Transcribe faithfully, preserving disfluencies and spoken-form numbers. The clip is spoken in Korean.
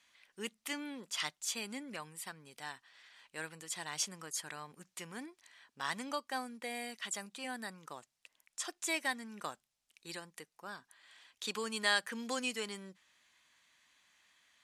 으뜸 자체는 명사입니다. 여러분도 잘 아시는 것처럼 으뜸은 많은 것 가운데 가장 뛰어난 것, 첫째 가는 것 이런 뜻과 기본이나 근본이 되는